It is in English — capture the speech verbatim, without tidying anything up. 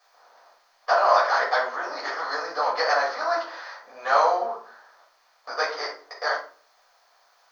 I don't know, like, I, I really, really don't get, and I feel like no, like, it,